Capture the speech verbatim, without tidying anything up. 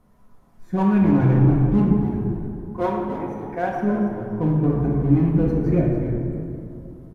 Son animales nocturnos, con eficaces comportamientos sociales.